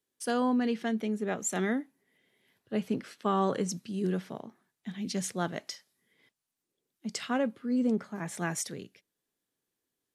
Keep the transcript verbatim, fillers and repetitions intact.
so many fun things about summer, but I think fall is beautiful, and I just love it. I taught a breathing class last week.